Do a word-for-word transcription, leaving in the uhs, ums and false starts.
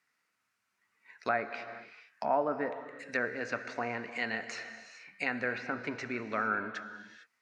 Like, all of it, there is a plan in it, and there's something to be learned